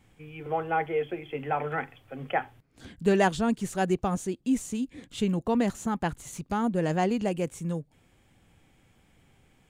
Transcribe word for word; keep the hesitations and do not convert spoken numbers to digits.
Ils vont l'encaisser, c'est de l'argent, c'est une carte. De l'argent qui sera dépensé ici, chez nos commerçants participants de la vallée de la Gatineau.